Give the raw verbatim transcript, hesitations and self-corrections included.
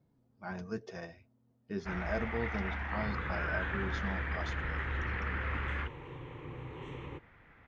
Mailite is an edible that is prized by Aboriginal Australia.